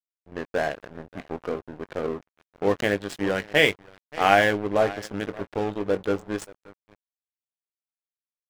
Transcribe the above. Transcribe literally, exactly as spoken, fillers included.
submit that, and then people go through the code? Or can it just be like, hey, I would like to submit a proposal that does this